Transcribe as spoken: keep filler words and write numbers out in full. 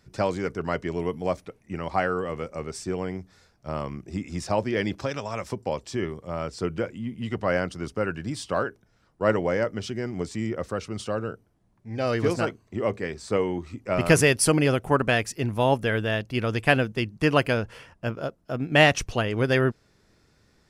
tells you that there might be a little bit left, you know, higher of a, of a ceiling. Um, he, he's healthy, and he played a lot of football too. Uh, so d- you, you could probably answer this better. Did he start right away at Michigan? Was he a freshman starter? No, he Feels was not. Like, he, okay, so he, um, because they had so many other quarterbacks involved there that you know they kind of they did like a a, a match play where they were